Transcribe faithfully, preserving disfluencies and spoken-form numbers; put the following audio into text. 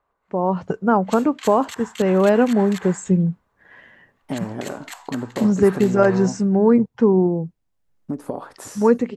Porta. Não, quando o Porta estreou era muito assim. Era, quando o Porta Uns estreou, episódios muito, muito fortes. Muito que